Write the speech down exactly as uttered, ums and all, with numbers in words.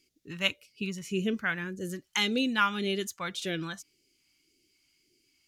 Vic, he uses he, him pronouns, is an Emmy-nominated sports journalist.